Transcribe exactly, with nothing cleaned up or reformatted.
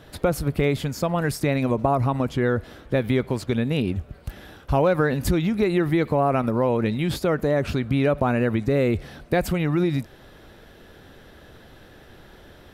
specifications, some understanding of about how much air that vehicle is going to need. However, until you get your vehicle out on the road and you start to actually beat up on it every day, that's when you really